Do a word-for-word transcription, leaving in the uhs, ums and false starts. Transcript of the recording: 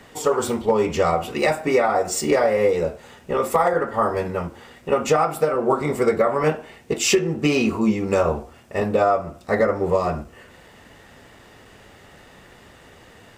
service employee jobs, the F B I, the C I A, the you know the fire department, um, you know jobs that are working for the government. It shouldn't be who you know, and um, I got to move on.